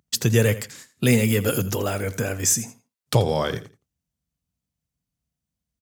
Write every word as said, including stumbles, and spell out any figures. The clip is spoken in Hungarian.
a gyerek lényegében öt dollárért elviszi. Tavaly.